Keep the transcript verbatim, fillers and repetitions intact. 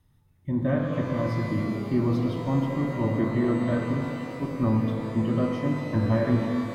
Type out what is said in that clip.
In that capacity, he was responsible for bibliography, footnotes, introductions, and hiring